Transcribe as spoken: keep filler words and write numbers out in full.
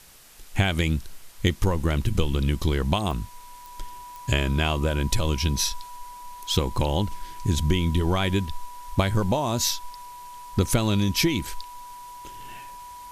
having a program to build a nuclear bomb. And now that intelligence, so-called, is being derided by her boss, the felon-in-chief.